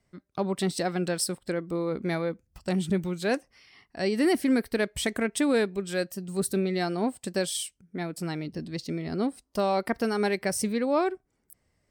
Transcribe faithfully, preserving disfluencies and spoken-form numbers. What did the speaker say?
obu części Avengersów, które były, miały potężny budżet. Jedyne filmy, które przekroczyły budżet dwieście milionów, czy też miały co najmniej te dwieście milionów, to Captain America Civil War,